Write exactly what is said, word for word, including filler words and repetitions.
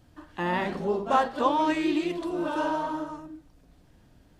Un gros bâton il y trouva,